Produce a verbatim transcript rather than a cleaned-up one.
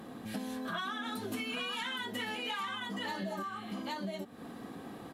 I'm the underdog.